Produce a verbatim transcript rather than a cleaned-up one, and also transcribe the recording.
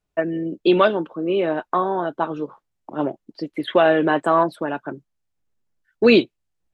Euh, et moi, j'en prenais euh, un euh, par jour, vraiment. C'était soit le matin, soit l'après-midi. Oui,